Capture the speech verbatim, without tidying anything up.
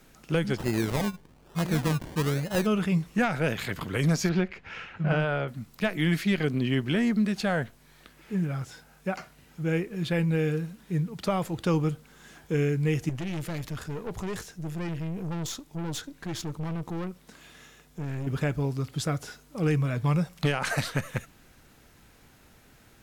Leuk dat je hier bent. Hartelijk dank voor de uitnodiging. Ja, nee, geen probleem natuurlijk. Ja. Uh, ja, jullie vieren een jubileum dit jaar. Inderdaad, ja. Wij zijn uh, in, op twaalf oktober uh, negentien drieënvijftig uh, opgericht. De vereniging Hollands, Hollands Christelijk Mannenkoor. Uh, je begrijpt al, dat bestaat alleen maar uit mannen. Ja.